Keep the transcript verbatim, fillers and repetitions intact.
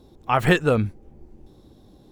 I've hit them.